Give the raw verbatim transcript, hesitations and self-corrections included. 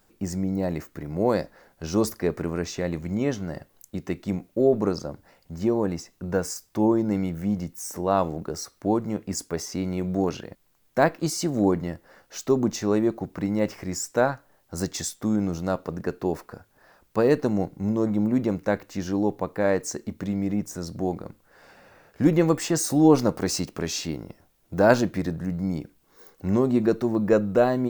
изменяли в прямое, жесткое превращали в нежное и таким образом делались достойными видеть славу Господню и спасение Божие. Так и сегодня, чтобы человеку принять Христа, зачастую нужна подготовка. Поэтому многим людям так тяжело покаяться и примириться с Богом. Людям вообще сложно просить прощения, даже перед людьми. Многие готовы годами